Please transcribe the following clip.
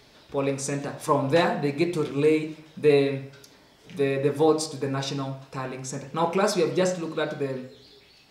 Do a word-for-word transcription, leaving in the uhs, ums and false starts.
polling center. From there, they get to relay the, the, the votes to the national tallying center. Now, class, we have just looked at the